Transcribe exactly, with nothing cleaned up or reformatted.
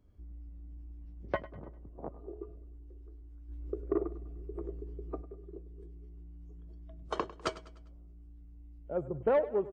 As the belt was